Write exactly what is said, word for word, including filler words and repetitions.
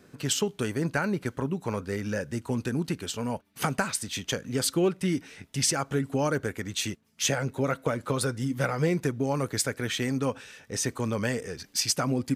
che sotto ai venti anni che producono del, dei contenuti che sono fantastici, cioè li ascolti, ti si apre il cuore perché dici c'è ancora qualcosa di veramente buono che sta crescendo e secondo me eh, si sta molti,